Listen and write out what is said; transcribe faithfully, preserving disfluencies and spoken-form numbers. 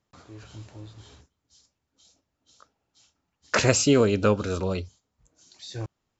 красивый и добрый злой. Все.